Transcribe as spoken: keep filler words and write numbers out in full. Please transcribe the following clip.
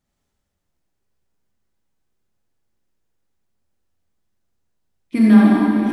Genau.